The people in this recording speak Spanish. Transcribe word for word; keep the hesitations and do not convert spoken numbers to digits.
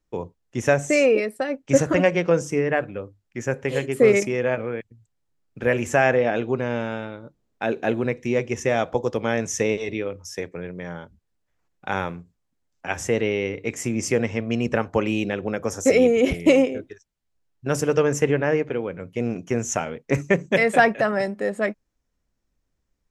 po. Sí, Quizás, exacto. quizás tenga que considerarlo, quizás tenga que Sí, considerar eh, realizar eh, alguna, al- alguna actividad que sea poco tomada en serio, no sé, ponerme a, a, a hacer eh, exhibiciones en mini trampolín, alguna cosa así, porque creo sí, que no se lo toma en serio nadie, pero bueno, quién, quién sabe. exactamente, exactamente.